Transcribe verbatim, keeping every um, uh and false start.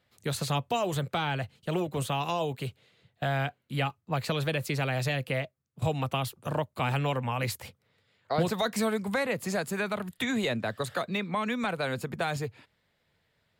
jossa saa pausen päälle ja luukun saa auki. Ja vaikka siellä olisi vedet sisällä ja selkeä homma taas rokkaa ihan normaalisti. Mut, se, vaikka se on niin kuin vedet sisällä, että sitä ei tarvitse tyhjentää, koska niin mä oon ymmärtänyt, että se pitäisi